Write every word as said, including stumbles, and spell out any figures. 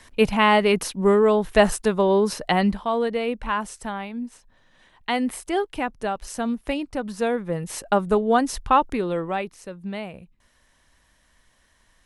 It had its rural festivals and holiday pastimes, and still kept up some faint observance of the once popular rites of May.